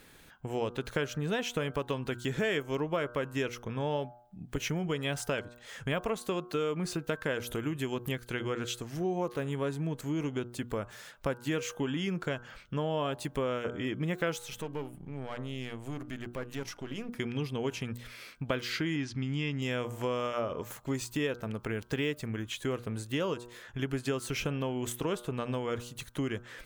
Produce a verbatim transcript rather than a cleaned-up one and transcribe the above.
Вот, это, конечно, не значит, что они потом такие, эй, вырубай поддержку, но почему бы не оставить? У меня просто вот мысль такая, что люди, вот некоторые говорят, что вот, они возьмут, вырубят, типа, поддержку линка, но, типа, мне кажется, чтобы ну, они вырубили поддержку линка, им нужно очень большие изменения в, в квесте, там, например, третьем или четвертом сделать, либо сделать совершенно новое устройство на новой архитектуре,